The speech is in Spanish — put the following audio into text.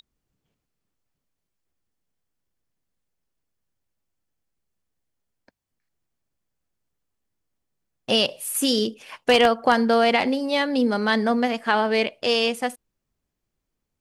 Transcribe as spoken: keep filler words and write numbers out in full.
Eh, sí, pero cuando era niña mi mamá no me dejaba ver esas